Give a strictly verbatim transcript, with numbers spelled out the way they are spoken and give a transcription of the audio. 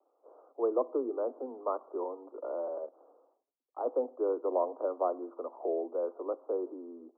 Well, look, though, you mentioned Mac Jones. Uh, I think the, the long-term value is going to hold there. So let's say he